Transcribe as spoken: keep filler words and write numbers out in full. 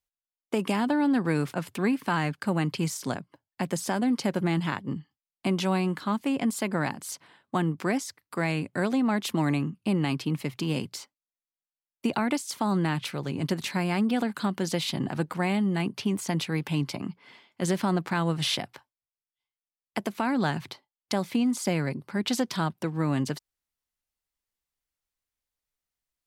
They gather on the roof of three five Coenties Slip at the southern tip of Manhattan, enjoying coffee and cigarettes one brisk, gray, early March morning in nineteen fifty-eight. The artists fall naturally into the triangular composition of a grand nineteenth century painting, as if on the prow of a ship. At the far left, Delphine Seyrig perches atop the ruins of